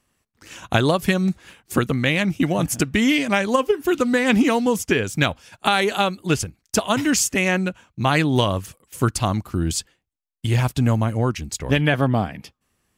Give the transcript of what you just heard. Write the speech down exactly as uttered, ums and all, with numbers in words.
I love him for the man he wants to be, and I love him for the man he almost is. No, I um listen, to understand my love for Tom Cruise, you have to know my origin story. Then never mind.